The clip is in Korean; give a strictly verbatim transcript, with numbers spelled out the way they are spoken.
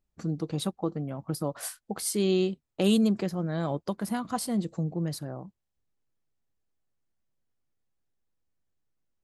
분도 계셨거든요. 그래서 혹시 A님께서는 어떻게 생각하시는지 궁금해서요.